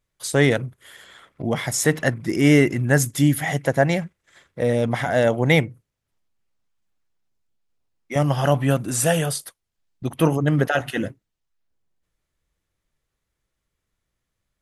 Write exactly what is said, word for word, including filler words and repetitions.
شخصيا، وحسيت قد ايه الناس دي في حتة تانية. آه، مح... آه، غنيم. يا نهار ابيض، ازاي يا اسطى؟ دكتور غنيم بتاع الكلى.